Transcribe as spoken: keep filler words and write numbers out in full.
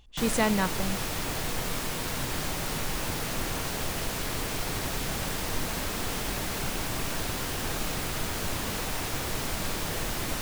She said nothing.